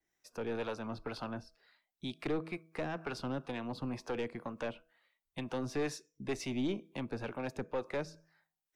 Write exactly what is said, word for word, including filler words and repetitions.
historias de las demás personas. Y creo que cada persona tenemos una historia que contar. Entonces decidí empezar con este podcast